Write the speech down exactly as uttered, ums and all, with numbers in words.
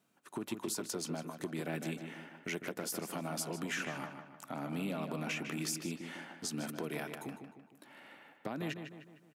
V kútiku srdca sme ako keby radi, že katastrofa nás obišla a my alebo naši blízky sme v poriadku. Pán Ježiš